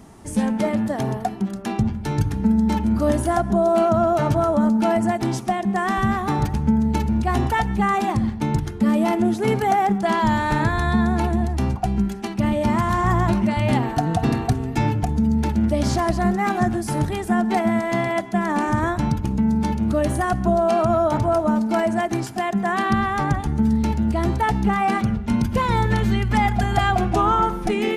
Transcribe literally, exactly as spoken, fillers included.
Aberta, coisa boa, boa coisa desperta. Canta, caia, caia nos liberta. Caia, caia, deixa a janela do sorriso aberta. Coisa boa, boa coisa desperta. Canta, caia, caia nos liberta. Dá um bom fim.